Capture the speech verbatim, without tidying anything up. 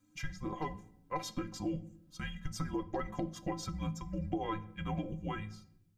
She's that have aspects of, so you could say like Bangkok's quite similar to Mumbai in a lot of ways.